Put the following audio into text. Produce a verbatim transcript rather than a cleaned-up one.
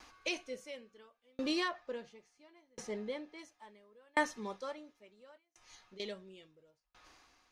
Este centro envía proyecciones descendentes a neuronas motor inferiores de los miembros.